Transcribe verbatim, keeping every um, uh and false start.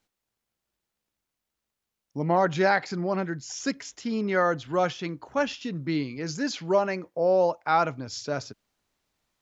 Lamar Jackson, one hundred sixteen yards rushing. Question being, is this running all out of necessity?